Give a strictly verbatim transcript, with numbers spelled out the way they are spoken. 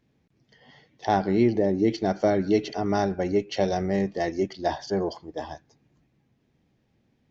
تغییر در یک نفر، یک عمل و یک کلمه در یک لحظه رخ می‌دهد.